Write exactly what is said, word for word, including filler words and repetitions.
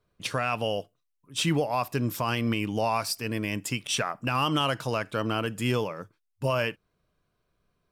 travel, she will often find me lost in an antique shop. Now, I'm not a collector, I'm not a dealer, but